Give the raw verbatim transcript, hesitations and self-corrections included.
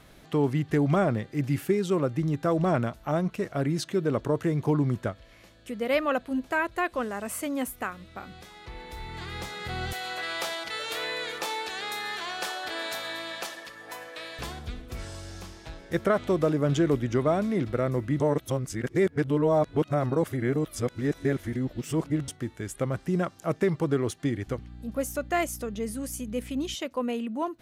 vite umane e difeso la dignità umana, anche a rischio della propria incolumità. Chiuderemo la puntata con la rassegna stampa. È tratto dall'Evangelo di Giovanni il brano Biborzonzi e Pedoloa Botambro Firerozza del Firiucuso Ilspite stamattina a Tempo dello Spirito. In questo testo Gesù si definisce come il buon